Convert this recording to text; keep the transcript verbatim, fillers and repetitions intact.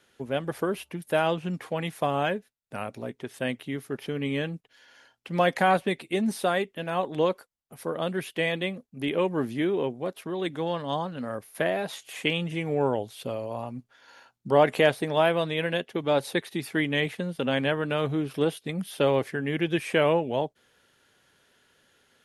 November first, two thousand twenty-five. I'd like to thank you for tuning in to my cosmic insight and outlook for understanding the overview of what's really going on in our fast-changing world. So I'm broadcasting live on the internet to about sixty-three nations, and I never know who's listening. So if you're new to the show, well,